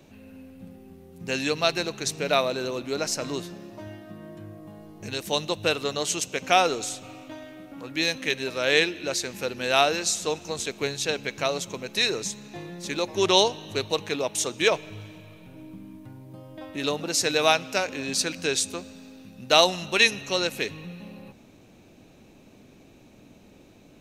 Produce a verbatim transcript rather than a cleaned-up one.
Le dio más de lo que esperaba, le devolvió la salud. En el fondo perdonó sus pecados. No olviden que en Israel las enfermedades son consecuencia de pecados cometidos. Si lo curó fue porque lo absolvió. Y el hombre se levanta y dice el texto, da un brinco de fe.